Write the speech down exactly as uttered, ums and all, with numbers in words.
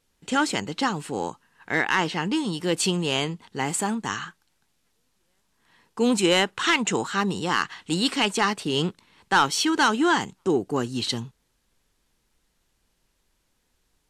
挑选的丈夫而爱上另一个青年莱桑达。公爵判处哈米亚离开家庭，到修道院度过一生。